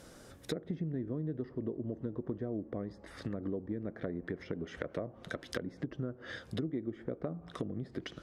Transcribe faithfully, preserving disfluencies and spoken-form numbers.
W trakcie zimnej wojny doszło do umownego podziału państw na globie na kraje pierwszego świata, kapitalistyczne, drugiego świata, komunistyczne.